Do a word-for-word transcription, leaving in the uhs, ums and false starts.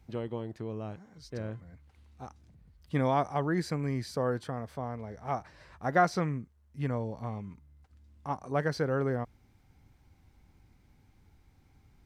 enjoy going to a lot. That's yeah. Dope, man. I, you know, I, I recently started trying to find like I I got some, you know, um, uh, like I said earlier.